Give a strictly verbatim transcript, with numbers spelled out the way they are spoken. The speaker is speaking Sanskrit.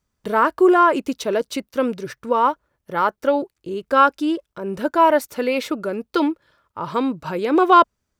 ड्राकुला इति चलच्चित्रं दृष्ट्वा रात्रौ एकाकी अन्धकारस्थलेषु गन्तुम् अहं भयम् अवाप्नुवम्।